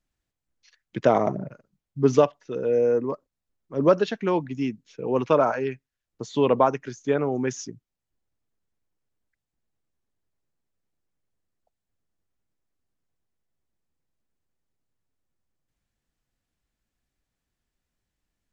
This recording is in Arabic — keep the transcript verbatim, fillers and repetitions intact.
بتاع بالظبط. آه، الو- الواد ده شكله هو الجديد، هو اللي طالع ايه في الصورة بعد كريستيانو وميسي.